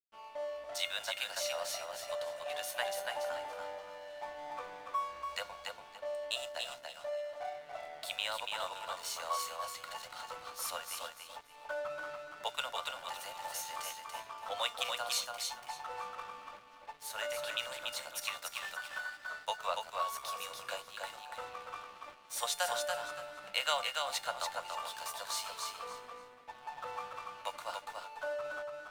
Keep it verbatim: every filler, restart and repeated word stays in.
自分だけが幸せを許せないじゃないか。でもでもでもいいんだよ。君は僕の分まで幸せをしてくれてからそれでいい。僕の僕のこと全部忘れて思いっきり楽しんで、それで君の日にちが尽きるとき僕は僕は君を迎えに行くよ。そしたら笑顔笑顔しかった思いを聞かせてほしい。僕は僕は